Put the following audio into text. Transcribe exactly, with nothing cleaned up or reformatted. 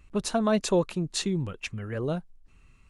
But am I talking too much, Marilla?